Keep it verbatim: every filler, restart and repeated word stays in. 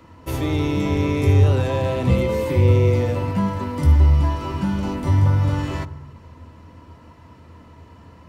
Feel any fear.